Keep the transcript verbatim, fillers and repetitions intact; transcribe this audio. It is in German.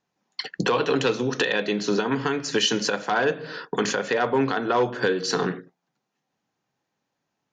Dort untersuchte er den Zusammenhang zwischen Zerfall und Verfärbung an Laubhölzern.